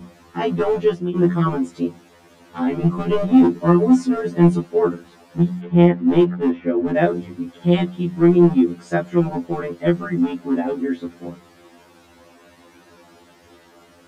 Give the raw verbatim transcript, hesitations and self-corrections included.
I don't just mean the Commons team. I'm including you, our listeners and supporters. We can't make this show without you. We can't keep bringing you exceptional reporting every week without your support.